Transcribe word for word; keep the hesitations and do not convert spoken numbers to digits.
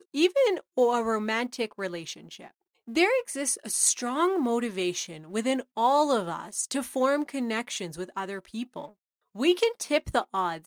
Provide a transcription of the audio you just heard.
even a romantic relationship. There exists a strong motivation within all of us to form connections with other people. We can tip the odds